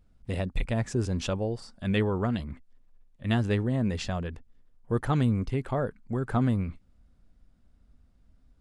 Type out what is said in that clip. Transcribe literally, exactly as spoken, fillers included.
They had pickaxes and shovels, and they were running. And as they ran, they shouted, "We're coming! Take heart! We're coming!"